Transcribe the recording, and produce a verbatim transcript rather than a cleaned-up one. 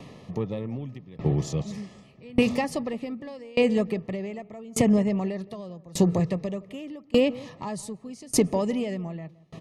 puede tener múltiples usos. En el caso, por ejemplo, de lo que prevé la provincia, no es demoler todo, por supuesto, pero ¿qué es lo que a su juicio se podría demoler?